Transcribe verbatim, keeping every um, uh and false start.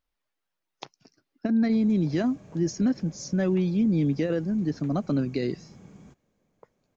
Am wayen i nga di snat n tesnawiyin yemgaraden di temnaḍt n Bgayet.